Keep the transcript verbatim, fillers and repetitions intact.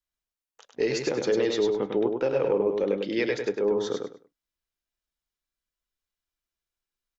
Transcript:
Eesti on seni suutnud uutele oludele kiiresti tõusta.